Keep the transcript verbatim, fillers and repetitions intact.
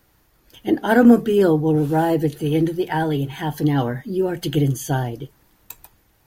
An automobile will arrive at the end of the alley in half an hour. You are to get inside.